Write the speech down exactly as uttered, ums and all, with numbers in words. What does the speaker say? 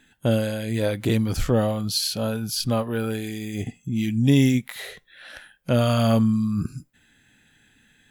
Uh, yeah, Game of Thrones. Uh, it's not really unique. Um,